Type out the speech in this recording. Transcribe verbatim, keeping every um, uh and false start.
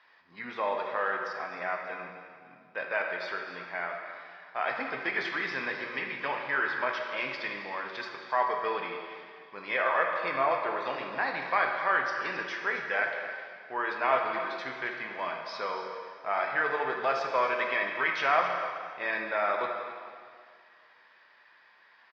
use all the cards on the app, then that that they certainly have. Uh, I think the biggest reason that you maybe don't hear as much angst anymore is just the probability. When the A R R came out, there was only ninety-five cards in the trade deck, whereas now I believe there's two hundred fifty-one. So uh, hear a little bit less about it. Again, great job, and uh, look